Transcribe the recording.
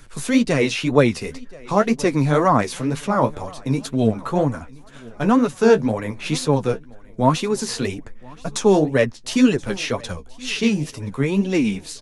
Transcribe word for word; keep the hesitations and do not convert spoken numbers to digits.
For three days she waited, hardly taking her eyes from the flower pot in its warm corner, and on the third morning she saw that, while she was asleep, a tall red tulip had shot up, sheathed in green leaves.